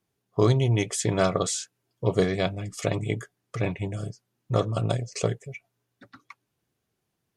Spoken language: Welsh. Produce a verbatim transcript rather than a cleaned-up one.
Hwy'n unig sy'n aros o feddiannau Ffrengig Brenhinoedd Normanaidd Lloegr.